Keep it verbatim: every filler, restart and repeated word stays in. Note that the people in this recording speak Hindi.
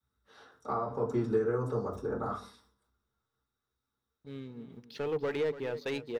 आप अभी ले रहे हो तो मत लेना। हम्म, चलो बढ़िया किया, सही किया।